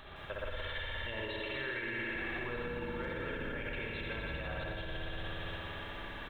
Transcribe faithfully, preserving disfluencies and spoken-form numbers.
and is carried with regular crankcase vent gaskets.